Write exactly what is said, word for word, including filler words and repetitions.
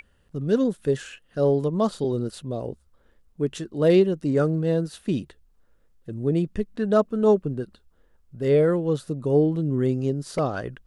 The middle fish held a mussel in its mouth, which it laid at the young man's feet, and when he picked it up and opened it, there was the golden ring inside.